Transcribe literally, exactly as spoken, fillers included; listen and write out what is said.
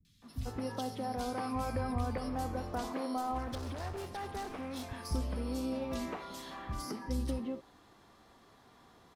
Tapi pacar orang odong-odong nabrak paku mau dong jadi pacarku. Pusing, pusing tujuh